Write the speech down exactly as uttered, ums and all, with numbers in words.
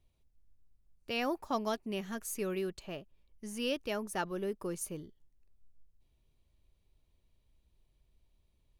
তেওঁ খঙত নেহাক চিঞৰি উঠে, যিয়ে তেওঁক যাবলৈ কৈছিল।